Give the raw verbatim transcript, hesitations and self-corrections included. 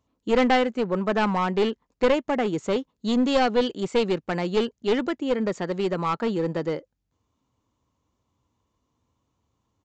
இரண்டாயிரத்தி ஒன்பதாம் ஆண்டில் திரைப்பட இசை இந்தியாவில் இசை விற்பனையில் எழுபத்தி இரண்டு சதவீதமாக இருந்தது.